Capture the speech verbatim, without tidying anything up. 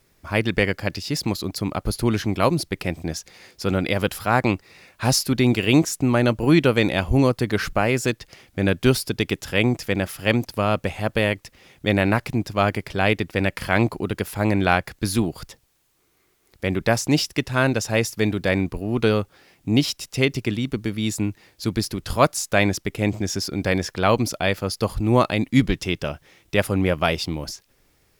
Heidelberger Katechismus und zum apostolischen Glaubensbekenntnis, sondern er wird fragen, hast du den geringsten meiner Brüder, wenn er hungerte, gespeiset, wenn er dürstete, getränkt, wenn er fremd war, beherbergt, wenn er nackend war, gekleidet, wenn er krank oder gefangen lag, besucht? Wenn du das nicht getan, das heißt, wenn du deinen Bruder nicht tätige Liebe bewiesen, so bist du trotz deines Bekenntnisses und deines Glaubenseifers doch nur ein Übeltäter, der von mir weichen muss.